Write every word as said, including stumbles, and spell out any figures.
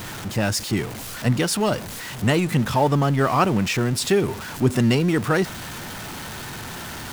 Cast Q. And guess what? Now you can call them on your auto insurance too with the Name Your Price